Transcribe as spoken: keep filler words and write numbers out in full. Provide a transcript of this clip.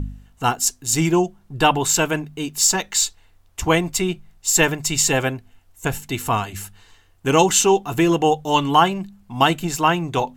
That's zero seven seven eight six, twenty, seventy-seven, fifty-five. They're also available online, mikeysline dot